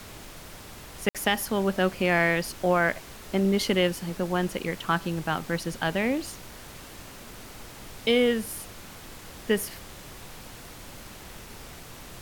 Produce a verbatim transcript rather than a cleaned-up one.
successful with O K Rs or initiatives like the ones that you're talking about versus others is this